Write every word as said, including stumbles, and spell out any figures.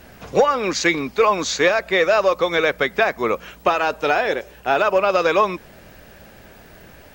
Juan Cintrón se ha quedado con el espectáculo para traer a la Bonada de Londres.